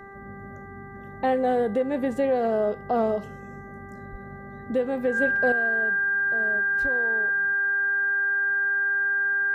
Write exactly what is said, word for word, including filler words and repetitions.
and uh, they may visit uh, uh, they may visit uh, uh, through